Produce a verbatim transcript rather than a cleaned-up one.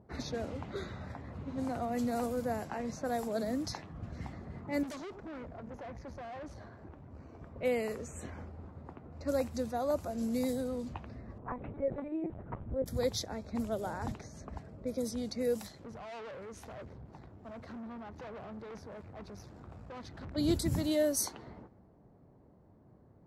show, even though I know that I said I wouldn't. And the whole point of this exercise is to like develop a new activity with which I can relax, because YouTube is always like, when I come home after a long day's work, I just watch a couple YouTube videos